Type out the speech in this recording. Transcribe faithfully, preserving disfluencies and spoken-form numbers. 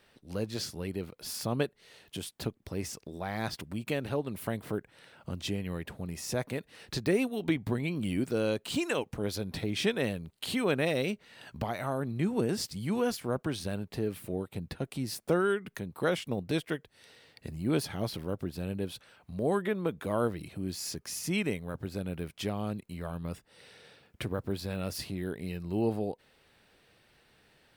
Legislative Summit just took place last weekend, held in Frankfurt on January twenty-second. Today we'll be bringing you the keynote presentation and Q and A by our newest U S representative for Kentucky's third Congressional District in the U S House of Representatives, Morgan McGarvey, who is succeeding Representative John Yarmuth to represent us here in Louisville.